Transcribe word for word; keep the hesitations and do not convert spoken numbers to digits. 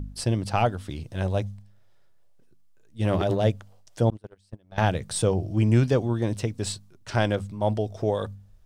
cinematography, and I like, you know, I like films that are cinematic. So we knew that we were going to take this kind of mumblecore